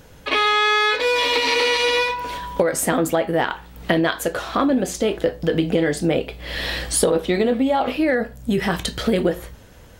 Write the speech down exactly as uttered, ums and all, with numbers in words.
or it sounds like that. And that's a common mistake that, that beginners make. So if you're gonna be out here, you have to play with